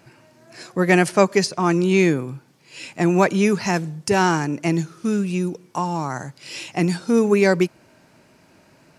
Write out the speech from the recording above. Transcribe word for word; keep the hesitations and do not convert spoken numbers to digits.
We're going to focus on you and what you have done and who you are and who we are becoming.